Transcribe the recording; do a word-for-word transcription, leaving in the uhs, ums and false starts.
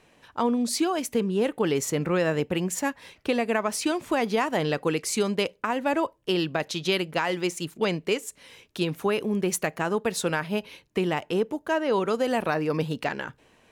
Anunció este miércoles en rueda de prensa que la grabación fue hallada en la colección de Álvaro el Bachiller Gálvez y Fuentes, quien fue un destacado personaje de la época de oro de la radio mexicana.